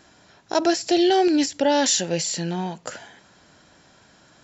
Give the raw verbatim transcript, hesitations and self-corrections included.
об остальном не спрашивай, сынок.